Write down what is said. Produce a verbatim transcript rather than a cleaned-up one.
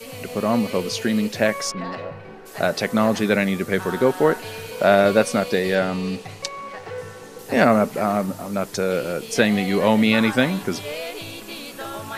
to put on with all the streaming techs and uh, technology that I need to pay for to go for it. Uh, that's not a, um, you know, I'm not, um, I'm not uh, saying that you owe me anything, because